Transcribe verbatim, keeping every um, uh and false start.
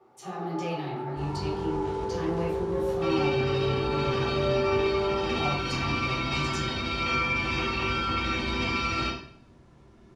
Time in a day night, are you taking time away from your phone?